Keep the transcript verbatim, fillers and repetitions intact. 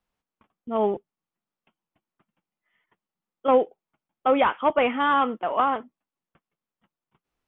เราเราเราอยากเข้าไปห้ามแต่ว่า